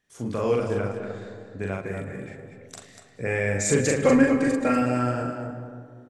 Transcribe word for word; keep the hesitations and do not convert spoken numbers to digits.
fundadoras de la, de la P N L. Eh, Sergio actualmente está